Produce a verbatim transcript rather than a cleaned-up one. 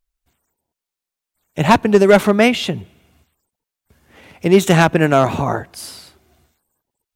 It happened in the Reformation. It needs to happen in our hearts.